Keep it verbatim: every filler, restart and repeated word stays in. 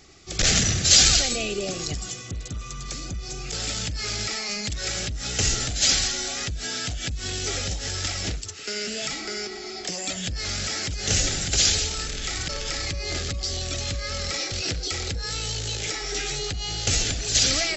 Dominating.